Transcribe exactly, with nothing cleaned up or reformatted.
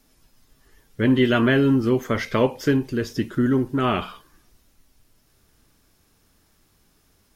Wenn die Lamellen so verstaubt sind, lässt die Kühlung nach.